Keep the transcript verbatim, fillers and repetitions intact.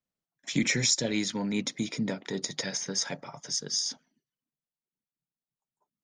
Future studies will need to be conducted to test this hypothesis.